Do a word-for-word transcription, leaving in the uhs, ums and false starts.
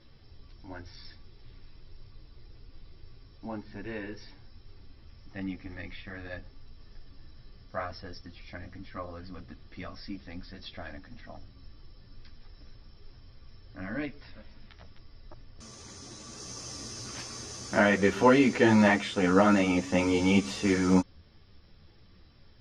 Once, once it is, then you can make sure that the process that you're trying to control is what the P L C thinks it's trying to control. Alright. Alright, before you can actually run anything, you need to